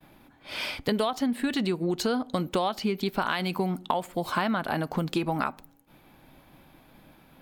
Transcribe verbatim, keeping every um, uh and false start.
Denn dorthin führte die Route und dort hielt die Vereinigung Aufbruch Heimat eine Kundgebung ab.